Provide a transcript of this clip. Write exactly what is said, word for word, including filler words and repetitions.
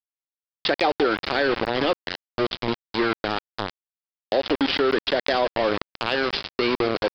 check out their entire lineup. Also be sure to check out our entire stable of